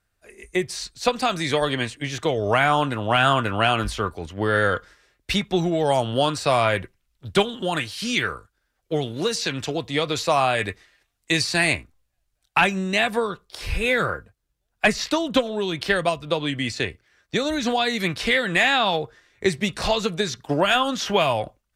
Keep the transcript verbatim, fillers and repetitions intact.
it's sometimes these arguments, we just go round and round and round in circles where people who are on one side don't want to hear or listen to what the other side is saying. I never cared. I still don't really care about the W B C. The only reason why I even care now is because of this groundswell